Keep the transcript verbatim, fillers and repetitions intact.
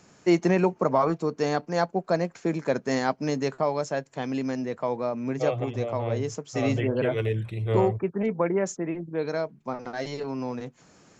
से इतने लोग प्रभावित होते हैं, अपने आप को कनेक्ट फील करते हैं। आपने देखा होगा शायद, फैमिली मैन देखा होगा, हाँ हाँ मिर्जापुर हाँ देखा हाँ। होगा, ये सब हाँ सीरीज देखिए वगैरह। मैंने इनकी, हाँ। तो कितनी बढ़िया सीरीज वगैरह बनाई है उन्होंने।